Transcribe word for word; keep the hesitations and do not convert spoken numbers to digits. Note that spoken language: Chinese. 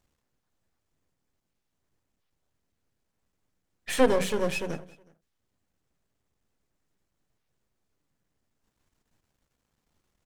是的，是的，是的。